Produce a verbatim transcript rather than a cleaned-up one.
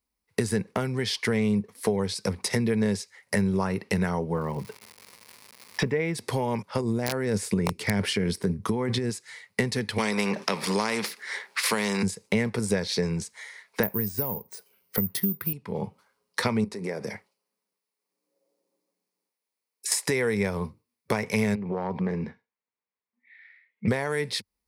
is an unrestrained force of tenderness and light in our world. Today's poem hilariously captures the gorgeous intertwining of life, friends, and possessions that result from two people coming together. Stereo by Anne Waldman. Marriage